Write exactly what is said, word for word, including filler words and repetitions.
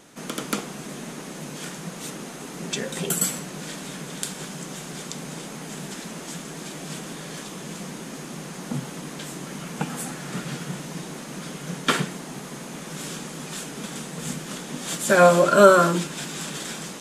drip paint. So um,